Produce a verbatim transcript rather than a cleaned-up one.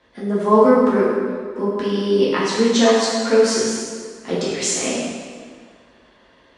and the vulgar brute will be, as Richard Croesus, I dare say.